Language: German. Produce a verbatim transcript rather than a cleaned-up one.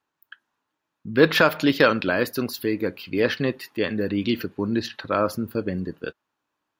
Wirtschaftlicher und leistungsfähiger Querschnitt, der in der Regel für Bundesstraßen verwendet wird.